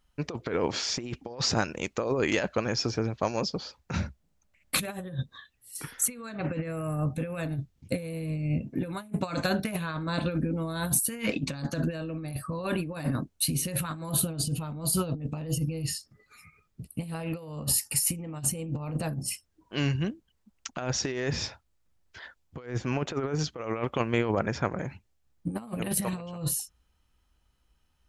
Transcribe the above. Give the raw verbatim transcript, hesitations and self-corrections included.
tanto, pero sí posan y todo, y ya con eso se hacen famosos. Claro. Sí, bueno, pero, pero bueno, eh, lo más importante es amar lo que uno hace y tratar de dar lo mejor. Y bueno, si sé famoso o no sé famoso, me parece que es, es algo que sin demasiada importancia. Ujú, así es. Pues muchas gracias por hablar conmigo, Vanessa. Me, No, me gustó gracias a mucho. vos.